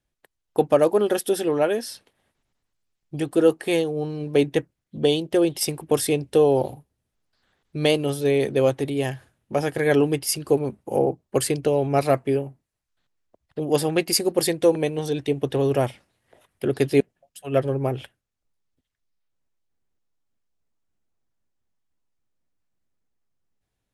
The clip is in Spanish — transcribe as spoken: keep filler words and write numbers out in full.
Comparado con el resto de celulares, yo creo que un veinte, veinte o veinticinco por ciento menos de, de batería. Vas a cargarlo un veinticinco o por ciento más rápido. O sea, un veinticinco por ciento menos del tiempo te va a durar de lo que te lleva un celular normal.